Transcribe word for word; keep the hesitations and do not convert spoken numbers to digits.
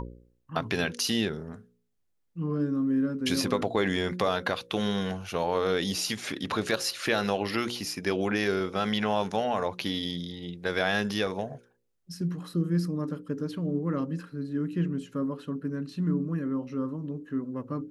Un penalty, euh, Ouais, non, mais là, je sais d'ailleurs, pas euh, pourquoi il lui met pas un carton. Genre, euh, il siffle, il préfère siffler un hors-jeu qui s'est déroulé euh, vingt mille ans avant alors qu'il n'avait rien dit avant. c'est pour sauver son interprétation. En gros, l'arbitre se dit, OK, je me suis fait avoir sur le penalty, mais au moins, il y avait hors-jeu avant, donc euh, on va pas